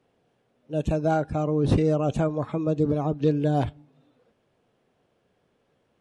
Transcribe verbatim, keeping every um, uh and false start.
نتذاكر سيرة محمد بن عبد الله